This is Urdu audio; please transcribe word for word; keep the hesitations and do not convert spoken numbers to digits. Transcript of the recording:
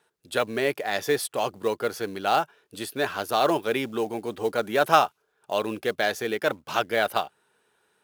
جب میں ایک ایسے اسٹاک بروکر سے ملا جس نے ہزاروں غریب لوگوں کو دھوکہ دیا تھا اور ان کے پیسے لے کر بھاگ گیا تھا۔